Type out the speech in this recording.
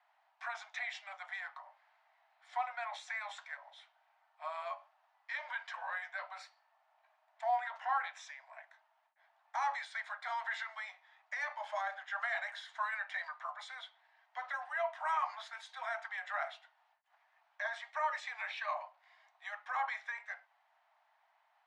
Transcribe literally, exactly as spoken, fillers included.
presentation of the vehicle, fundamental sales skills, uh, inventory that was falling apart, it seemed like. Obviously, for television, we amplified the dramatics for entertainment purposes, but there are real problems that still have to be addressed. As you've probably seen in the show, you would probably think that